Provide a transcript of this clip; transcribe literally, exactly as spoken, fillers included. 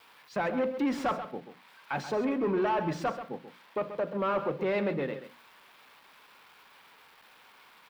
sa ƴetti sappo a sawi ɗum laabi sappo tottatma ko temedere